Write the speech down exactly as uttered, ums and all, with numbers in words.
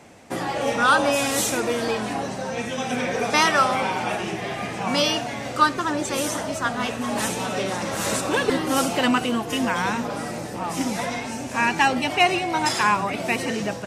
Promise, strawberry niyo. Pero, may konta kami sa isa't isa kahit nang nasa kapila. Tulad ka lang matinukin, ha? Ah, tawag niya. Pero yung mga tao, especially the